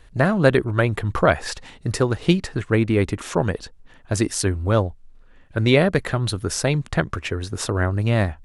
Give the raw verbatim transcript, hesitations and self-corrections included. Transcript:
Now let it remain compressed until the heat has radiated from it, as it soon will, and the air becomes of the same temperature as the surrounding air.